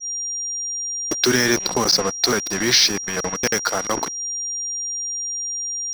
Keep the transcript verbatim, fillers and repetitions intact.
turere twose abaturage bishimiye umutekano